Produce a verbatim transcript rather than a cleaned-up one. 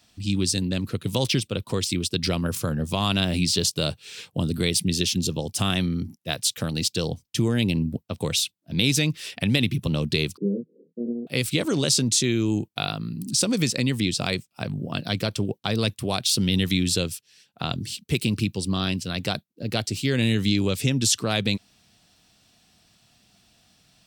He was in Them Crooked Vultures, but of course he was the drummer for Nirvana. He's just the one of the greatest musicians of all time that's currently still touring and, of course, amazing. And many people know Dave. If you ever listen to um, some of his interviews, I've I've I got to I like to watch some interviews of um, picking people's minds, and I got I got to hear an interview of him describing